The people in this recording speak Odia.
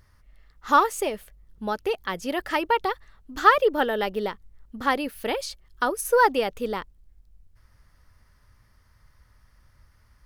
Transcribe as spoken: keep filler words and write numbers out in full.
ହଁ ଶେଫ୍, ମତେ ଆଜିର ଖାଇବାଟା ଭାରି ଭଲ ଲାଗିଲା । ଭାରି ଫ୍ରେଶ୍ ଆଉ ସୁଆଦିଆ ଥିଲା ।